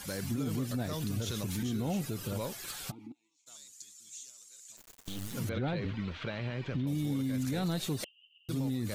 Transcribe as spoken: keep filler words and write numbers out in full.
Bij Blum, accountants en adviseurs. Gewoon. Een werkgever die met vrijheid en verantwoordelijkheid geeft.